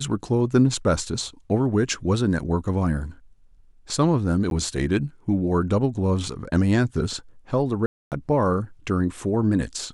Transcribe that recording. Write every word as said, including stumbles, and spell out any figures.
were clothed in asbestos, over which was a network of iron. Some of them, it was stated, who wore double gloves of amianthus, held a red bar during four minutes.